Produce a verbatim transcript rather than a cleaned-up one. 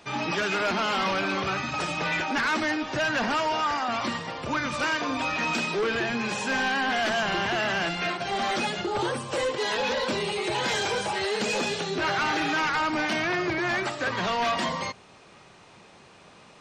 جذرها والمد. نعم انت الهوى والفن والانسان. نعم نعم انت الهوى